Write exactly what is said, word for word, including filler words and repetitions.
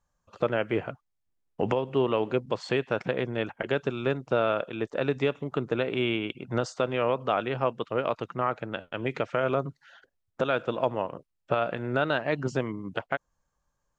اقتنع بيها. وبرضه لو جيت بصيت هتلاقي ان الحاجات اللي انت اللي اتقالت ديت ممكن تلاقي ناس تانية رد عليها بطريقة تقنعك ان امريكا فعلا طلعت القمر. فان انا اجزم بحاجة